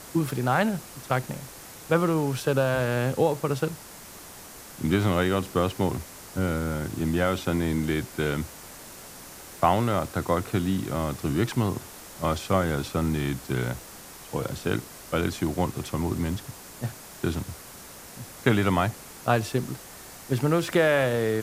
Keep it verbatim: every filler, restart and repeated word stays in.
ud fra dine egne betragtninger. Hvad vil du sætte af ord på dig selv? Det er sådan et rigtig godt spørgsmål. Øh, jamen, jeg er jo sådan en lidt øh, fagnørd, der godt kan lide at drive virksomhed. Og så er jeg sådan et, øh, tror jeg selv, relativt rundt og tålmodigt menneske. Ja. Det er sådan. Det er lidt af mig. Nej, det er simpelt. Hvis man nu skal